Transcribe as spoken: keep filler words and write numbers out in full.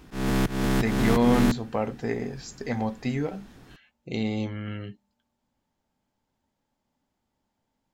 de guión, su parte este, emotiva. Eh,